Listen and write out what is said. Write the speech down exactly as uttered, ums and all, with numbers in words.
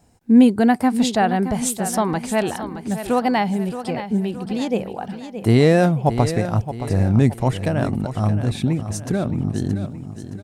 Myggorna kan förstöra den bästa sommarkvällen, men frågan är hur mycket mygg blir det i år? Det hoppas vi att myggforskaren Anders Lindström vid